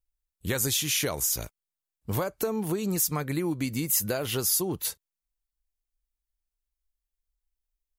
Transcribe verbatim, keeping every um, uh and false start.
Я защищался. В этом вы не смогли убедить даже суд.